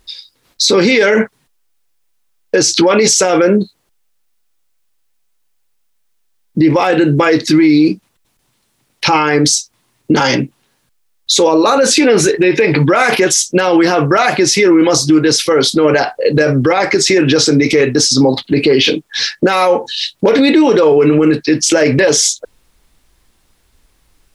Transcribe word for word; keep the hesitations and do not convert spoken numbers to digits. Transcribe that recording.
So here is twenty-seven divided by three times nine. So a lot of students, they think brackets, now we have brackets here, we must do this first. No, that the brackets here just indicate this is multiplication. Now, what we do though, when, when it, it's like this,